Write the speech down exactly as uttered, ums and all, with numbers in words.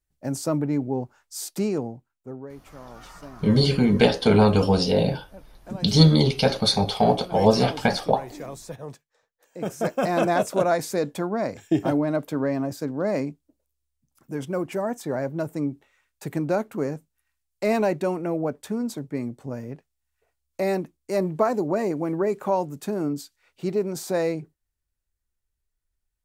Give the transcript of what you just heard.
and somebody will steal the Ray Charles sound. huit rue Berthelin de Rosières, dix mille quatre cent trente Rosières-près-Troyes. And that's what I said to Ray. Yeah. I went up to Ray and I said, Ray, there's no charts here. I have nothing to conduct with, and I don't know what tunes are being played. And and by the way, when Ray called the tunes, he didn't say,